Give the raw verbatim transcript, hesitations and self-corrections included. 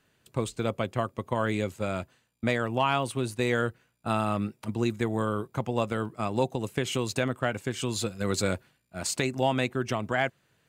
posted up by Tarek Bakari of uh, Mayor Lyles was there. Um, I believe there were a couple other uh, local officials, Democrat officials. Uh, there was a, a state lawmaker, John Brad.